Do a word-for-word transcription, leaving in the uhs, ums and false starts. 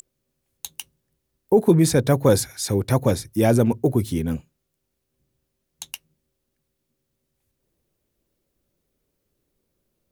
Uku bisa takwas sau takwas ya zama uku kenan.